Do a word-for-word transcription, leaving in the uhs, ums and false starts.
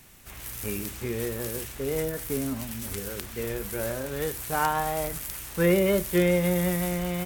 He pierced him, his dear brother's side with drink.